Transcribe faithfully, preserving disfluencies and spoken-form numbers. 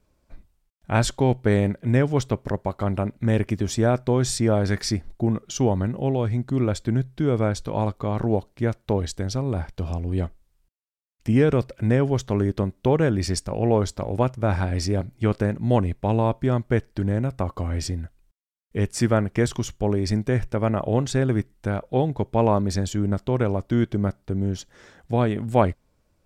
S K P:n neuvostopropagandan merkitys jää toissijaiseksi, kun Suomen oloihin kyllästynyt työväestö alkaa ruokkia toistensa lähtöhaluja. Tiedot Neuvostoliiton todellisista oloista ovat vähäisiä, joten moni palaa pian pettyneenä takaisin. Etsivän keskuspoliisin tehtävänä on selvittää, onko palaamisen syynä todella tyytymättömyys vai vaikka